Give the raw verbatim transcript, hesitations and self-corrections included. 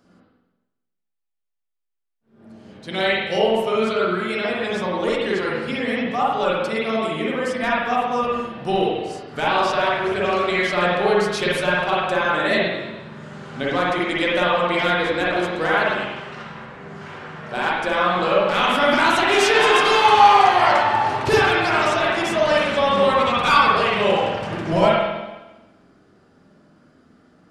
Tonight, old foes are reunited as the Lakers are here in Buffalo to take on the University of Buffalo Bulls. Valsack with it on the near side boards, chips that puck down and in. Neglecting to get that one behind his net was Bradley. Back down low, out from Valsack, he shoots and scores! Kevin Valsack gets the Lakers on board with a power play goal. What?